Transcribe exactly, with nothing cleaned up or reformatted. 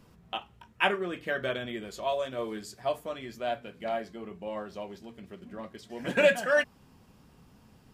uh, I don't really care about any of this. All I know is, how funny is that, that guys go to bars always looking for the drunkest woman? And it turns